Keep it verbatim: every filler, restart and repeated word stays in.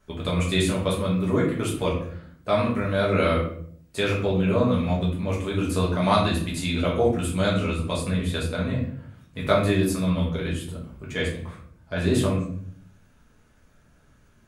Потому что если мы посмотрим на другой киберспорт, там, например, те же полмиллиона могут, может выиграть целая команда из пяти игроков, плюс менеджеры, запасные и все остальные. И там делится на много количества участников. А здесь он